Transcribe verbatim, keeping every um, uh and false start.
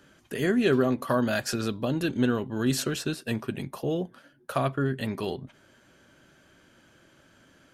The area around Carmacks has abundant mineral resources including coal, copper, and gold.